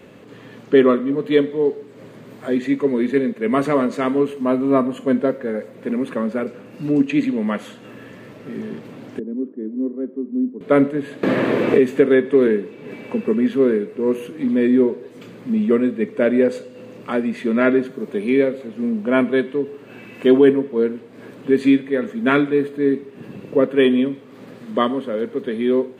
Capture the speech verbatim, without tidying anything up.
pero al mismo tiempo, ahí sí, como dicen, entre más avanzamos, más nos damos cuenta que tenemos que avanzar muchísimo más. Eh, tenemos que unos retos muy importantes, este reto de compromiso de dos y medio millones de hectáreas adicionales protegidas es un gran reto. Qué bueno poder decir que al final de este cuatrenio vamos a haber protegido